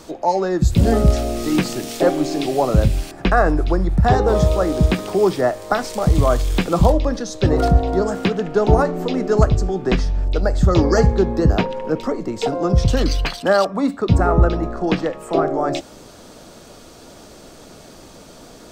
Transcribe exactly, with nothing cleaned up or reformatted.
Olives, nooch, decent, every single one of them. And when you pair those flavours with courgette, basmati rice, and a whole bunch of spinach, you're left with a delightfully delectable dish that makes for a really good dinner and a pretty decent lunch too. Now, we've cooked our lemony courgette fried rice